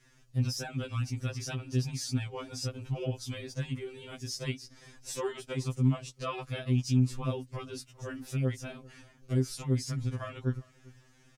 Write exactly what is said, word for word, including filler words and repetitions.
In December nineteen thirty-seven, Disney's Snow White and the Seven Dwarfs made its debut in the United States. The story was based off the much darker eighteen twelve Brothers Grimm fairy tale. Both stories centered around a group of